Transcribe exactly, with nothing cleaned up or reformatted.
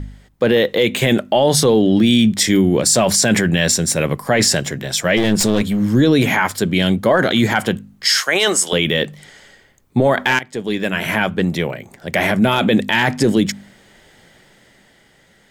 but it, it can also lead to a self-centeredness instead of a Christ-centeredness, right? And so like you really have to be on guard. You have to translate it more actively than I have been doing. Like I have not been actively